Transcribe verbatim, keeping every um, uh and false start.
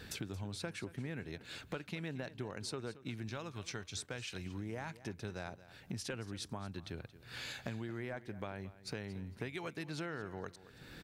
through the homosexual community. But it came in that door. And so the evangelical church especially reacted to that instead of responded to it. And we reacted by saying, they get what they deserve, or it's